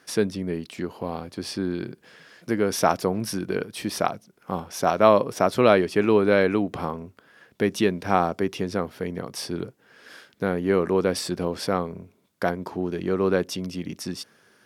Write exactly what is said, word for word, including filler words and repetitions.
圣经的一句话，就是这个撒种子的去撒啊，撒到撒出来，有些落在路旁，被践踏，被天上飞鸟吃了；那也有落在石头上干枯的，也有落在荆棘里窒息。